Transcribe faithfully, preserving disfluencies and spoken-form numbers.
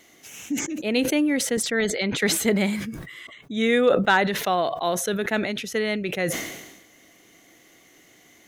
Anything your sister is interested in, you by default also become interested in because